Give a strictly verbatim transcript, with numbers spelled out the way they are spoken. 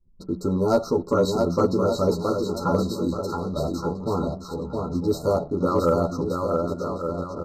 between the actual price and the budget price times the time actual quantity. We just factored out our actual